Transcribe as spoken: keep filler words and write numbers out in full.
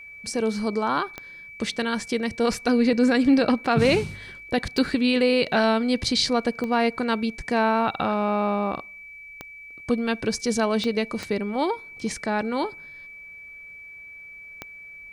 se rozhodla po čtrnácti dnech toho vztahu, že jdu za ním do Opavy, tak v tu chvíli uh, mně přišla taková jako nabídka, uh, pojďme prostě založit jako firmu, tiskárnu.